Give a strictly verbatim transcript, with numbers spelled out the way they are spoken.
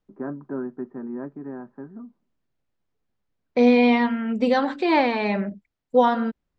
¿Qué ámbito de especialidad quieres hacerlo? Em, digamos que cuando